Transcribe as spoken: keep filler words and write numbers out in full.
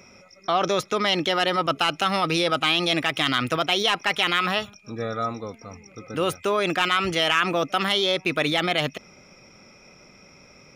और दोस्तों मैं इनके बारे में बताता हूँ, अभी ये बताएंगे इनका क्या नाम। तो बताइए आपका क्या नाम है? जयराम गौतम। दोस्तों इनका नाम जयराम गौतम है, ये पिपरिया में रहते